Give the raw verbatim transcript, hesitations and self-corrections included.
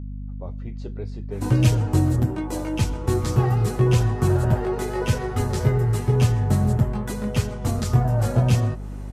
war Vizepräsident der